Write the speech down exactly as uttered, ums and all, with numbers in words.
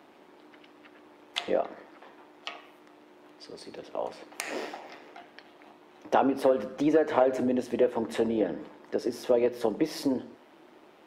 Ja, so sieht das aus. Damit sollte dieser Teil zumindest wieder funktionieren. Das ist zwar jetzt so ein bisschen